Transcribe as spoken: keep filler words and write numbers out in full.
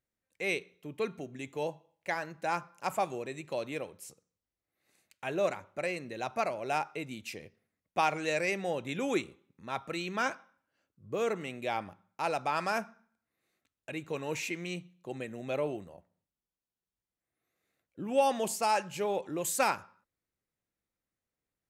e tutto il pubblico canta a favore di Cody Rhodes. Allora prende la parola e dice: parleremo di lui, ma prima Birmingham, Alabama, riconoscimi come numero uno. L'uomo saggio lo sa